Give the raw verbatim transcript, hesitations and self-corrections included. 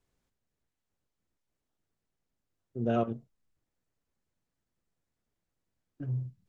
Da hora.